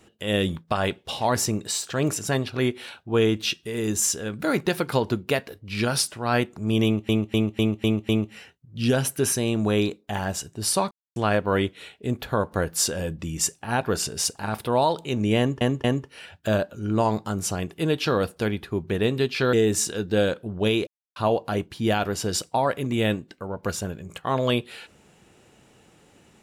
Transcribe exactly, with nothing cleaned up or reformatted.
Uh, by parsing strings, essentially, which is uh, very difficult to get just right, meaning ding, ding, ding, ding, ding, just the same way as the socket library interprets uh, these addresses. After all, in the end, end, end a long unsigned integer, a thirty-two bit integer, is the way how I P addresses are in the end represented internally.